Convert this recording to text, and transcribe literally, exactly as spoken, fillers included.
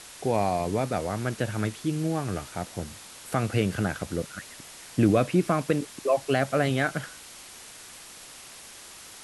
กลัวว่าแบบว่ามันจะทำให้พี่ง่วงเหรอครับผมฟังเพลงขณะขับรถอะไรเงี้ยหรือว่าพี่ฟังเป็นล็อกแรปอะไรเงี้ย